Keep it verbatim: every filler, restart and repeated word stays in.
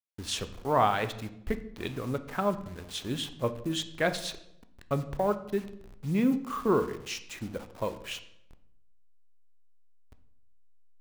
with surprise depicted on the countenances of his guests, imparted new courage to the host.